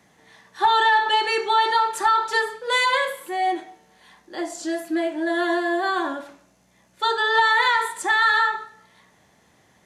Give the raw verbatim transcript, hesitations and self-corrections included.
Hold up, baby boy, don't talk, just listen. Let's just make love for the last time.